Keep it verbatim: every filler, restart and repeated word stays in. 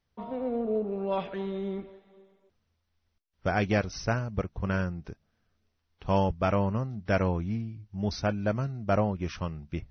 و اگر صبر کنند تا بر آنان درایی، مسلماً برایشان بهتر